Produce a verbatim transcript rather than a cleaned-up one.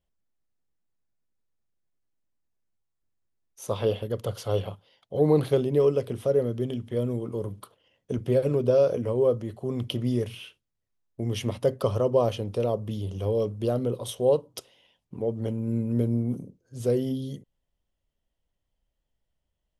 صحيح، إجابتك صحيحة. عمومًا خلّيني أقول لك الفرق ما بين البيانو والأورج. البيانو ده اللي هو بيكون كبير ومش محتاج كهربا عشان تلعب بيه، اللي هو بيعمل أصوات م من من زي